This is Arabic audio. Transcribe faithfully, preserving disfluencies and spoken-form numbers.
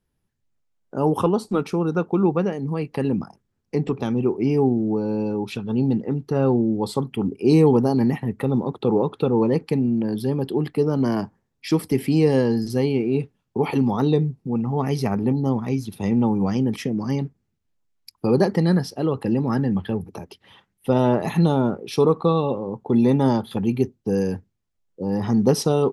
وخلصنا الشغل ده كله، وبدأ ان هو يتكلم معايا: انتوا بتعملوا ايه و- وشغالين من امتى ووصلتوا لايه؟ وبدأنا ان احنا نتكلم اكتر واكتر. ولكن زي ما تقول كده، انا شفت فيه زي ايه، روح المعلم، وان هو عايز يعلمنا وعايز يفهمنا ويوعينا لشيء معين. فبدأت إن أنا أسأله وأكلمه عن المخاوف بتاعتي. فإحنا شركاء كلنا خريجة آه، هندسة،